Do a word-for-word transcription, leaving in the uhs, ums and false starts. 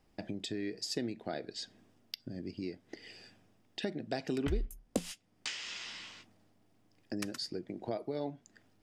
mapping to semiquavers over here. Taking it back a little bit, and then it's looping quite well.